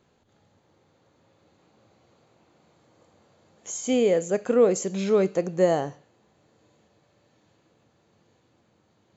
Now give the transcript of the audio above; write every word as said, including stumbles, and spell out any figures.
все закройся джой тогда